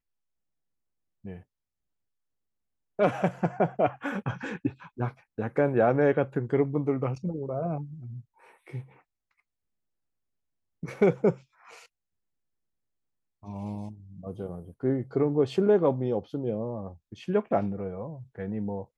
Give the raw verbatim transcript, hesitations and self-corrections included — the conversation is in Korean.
네. 약, 약간 야매 같은 그런 분들도 하시는구나. 음, 그, 어, 맞아, 맞아. 그, 그런 거 신뢰감이 없으면 실력도 안 늘어요. 괜히 뭐,